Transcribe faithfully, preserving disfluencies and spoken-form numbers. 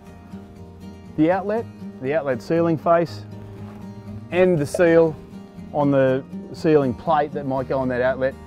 the outlet, the outlet sealing face, and the seal on the sealing plate that might go on that outlet.